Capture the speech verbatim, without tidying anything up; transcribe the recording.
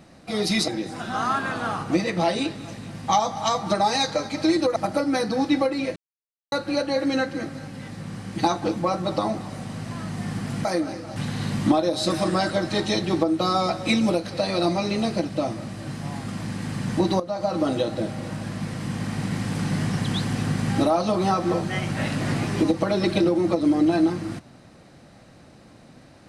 इसी से मेरे भाई आप आप दौड़ाएं, अकल कितनी दौड़ा, अकल महदूद ही बड़ी है, डेढ़ मिनट में। मैं आपको एक बात बताऊं, हमारे असर फरमाया करते थे जो बंदा इल्म रखता है और अमल नहीं ना करता वो तो अदाकार बन जाता है। नाराज हो गए आप लोग, क्योंकि पढ़े लिखे लोगों का जमाना है ना।